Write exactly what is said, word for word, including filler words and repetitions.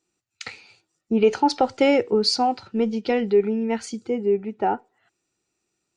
Il est transporté au centre médical de l'université de l'Utah.